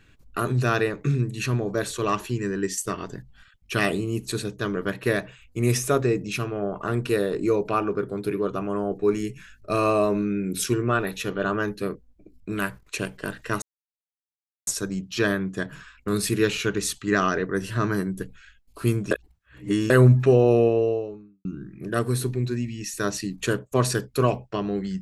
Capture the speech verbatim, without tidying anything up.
andare, diciamo, verso la fine dell'estate, cioè inizio settembre, perché in estate, diciamo, anche io parlo per quanto riguarda Monopoli, ehm, sul mare c'è veramente una, cioè, carcassa di gente, non si riesce a respirare praticamente, quindi è un po' da questo punto di vista, sì, cioè forse è troppa movida.